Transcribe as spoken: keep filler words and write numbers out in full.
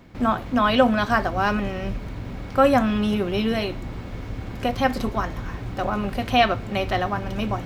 น้อยน้อยลงแล้วค่ะแต่ว่ามันก็ยังมีอยู่เรื่อยๆก็แทบจะทุกวันแหละค่ะแต่ว่ามันแค่แค่แบบในแต่ละวันมันไม่บ่อย